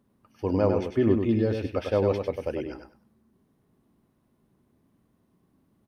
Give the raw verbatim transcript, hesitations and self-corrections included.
Formeu les pilotilles i passeu-les per farina.